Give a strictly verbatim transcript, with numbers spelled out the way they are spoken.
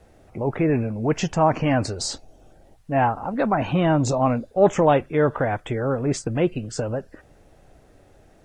located in Wichita, Kansas. Now, I've got my hands on an ultralight aircraft here, or at least the makings of it.